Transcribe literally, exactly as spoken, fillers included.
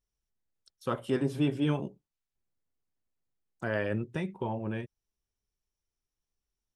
Só que eles viviam. É, não tem como, né?